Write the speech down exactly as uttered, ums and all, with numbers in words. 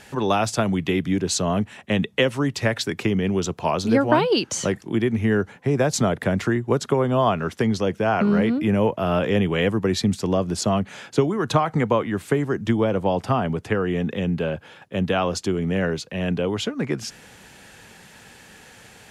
remember the last time we debuted a song and every text that came in was a positive You're one? You're right. Like we didn't hear, hey, that's not country. What's going on? Or things like that, mm-hmm. right? You know, uh, anyway, everybody seems to love the song. So we were talking about your favorite duet of all time with Terry and and, uh, and Dallas doing theirs. And uh, we're certainly getting...